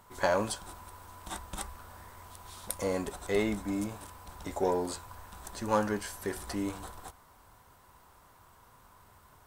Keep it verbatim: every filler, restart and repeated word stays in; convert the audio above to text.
pounds, and A B equals two hundred fifty